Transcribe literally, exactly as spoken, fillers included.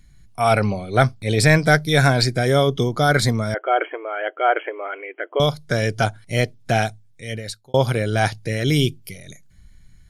armoilla. Eli sen takiahan sitä joutuu karsimaan ja karsimaan ja karsimaan niitä kohteita, että edes kohde lähtee liikkeelle.